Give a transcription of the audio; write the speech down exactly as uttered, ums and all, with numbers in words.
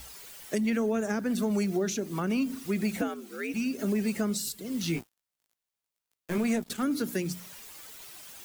And you know what happens when we worship money? We become greedy and we become stingy. And we have tons of things.